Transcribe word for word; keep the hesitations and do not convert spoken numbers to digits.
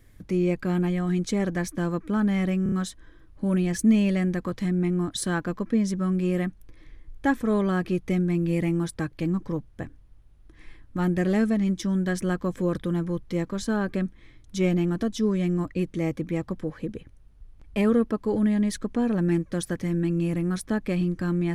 Tiekana joihin tjerdastava planeeringos, hunjas niilentakot hemmengo saakako pinsibongiire, ta frolaaki temmengiirengos takkengo gruppe. Vanderleuvenin juntas lako fortune vuttiako saake, jenengo ta juujengo itleetipiako puhibi. Eurooppako unionisko parlamentosta temmengiirengos takehin kammia